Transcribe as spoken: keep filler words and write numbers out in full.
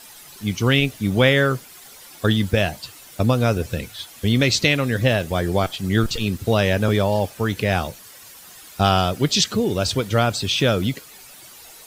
You drink, you wear, or you bet, among other things. I mean, you may stand on your head while you're watching your team play. I know you all freak out, uh, which is cool. That's what drives the show. You